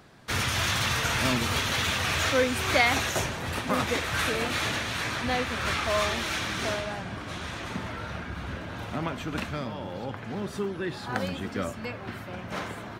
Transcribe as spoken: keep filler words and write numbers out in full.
For his death, no call. So, um, how much for the car? What's all this one you got? Little things.